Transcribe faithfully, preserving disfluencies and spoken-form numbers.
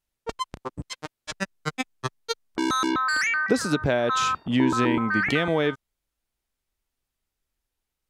This is a patch using the gamma wave